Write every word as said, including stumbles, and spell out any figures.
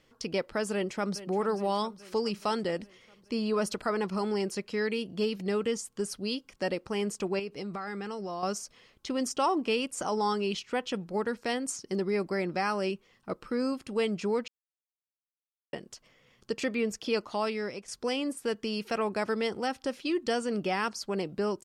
To get President Trump's border wall fully funded, the U S Department of Homeland Security gave notice this week that it plans to waive environmental laws to install gates along a stretch of border fence in the Rio Grande Valley approved when Georgia. The Tribune's Kia Collier explains that the federal government left a few dozen gaps when it built